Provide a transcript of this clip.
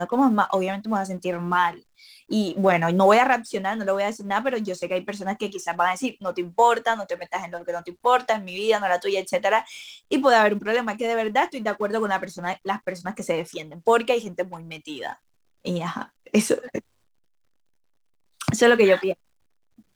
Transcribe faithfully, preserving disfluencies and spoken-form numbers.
como mamá, obviamente me voy a sentir mal. Y bueno, no voy a reaccionar, no le voy a decir nada, pero yo sé que hay personas que quizás van a decir, no te importa, no te metas en lo que no te importa, en mi vida, no la tuya, etcétera. Y puede haber un problema, que de verdad estoy de acuerdo con la persona, las personas que se defienden, porque hay gente muy metida. Y ajá, eso, eso es lo que yo pienso.